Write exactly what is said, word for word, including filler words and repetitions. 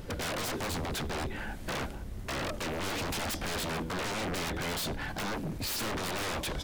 uh, is it possible to be uh, a, a working class person, a Broadway person, and still go larger?